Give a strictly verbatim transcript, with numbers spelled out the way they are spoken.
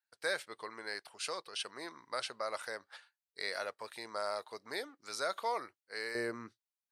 לשתף בכל מיני תחושות, רשמים, מה שבא לכם על הפרקים הקודמים, וזה הכל.